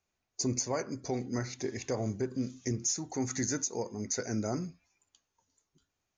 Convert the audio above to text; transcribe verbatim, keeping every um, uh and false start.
Zum zweiten Punkt möchte ich darum bitten, in Zukunft die Sitzordnung zu ändern.